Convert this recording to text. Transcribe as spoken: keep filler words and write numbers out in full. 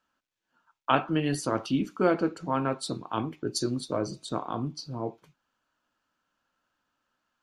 Administrativ gehörte Torna zum Amt beziehungsweise zur Amtshauptverwaltung.